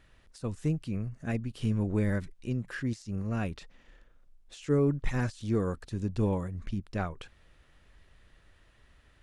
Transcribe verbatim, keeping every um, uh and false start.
So thinking, I became aware of increasing light, strode past Yuruk to the door and peeped out.